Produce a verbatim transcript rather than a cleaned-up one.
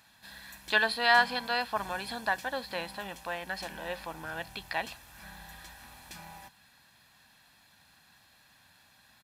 Yo lo estoy haciendo de forma horizontal, pero ustedes también pueden hacerlo de forma vertical.